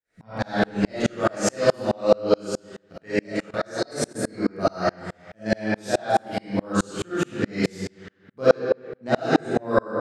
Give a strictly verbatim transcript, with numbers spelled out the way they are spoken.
Having an enterprise sales model was a big enterprise license that you would buy, and then SaaS became more subscription based. But now there's more